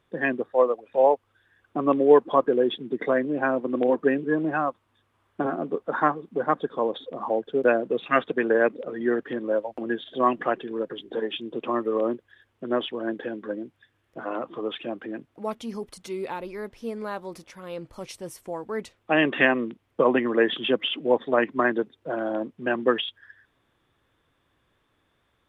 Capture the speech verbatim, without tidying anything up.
hand the further we fall. And the more population decline we have and the more brain drain we have, uh, we have to call a halt to it. Uh, this has to be led at a European level. We need strong practical representation to turn it around, and that's what I intend bringing uh, for this campaign. What do you hope to do at a European level to try and push this forward? I intend building relationships with like-minded uh, members